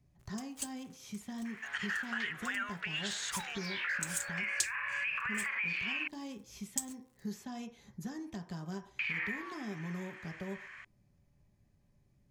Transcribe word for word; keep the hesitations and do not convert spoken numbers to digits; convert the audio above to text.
対外資産負債残高を発表しました。この対外資産負債残高はどんなものかと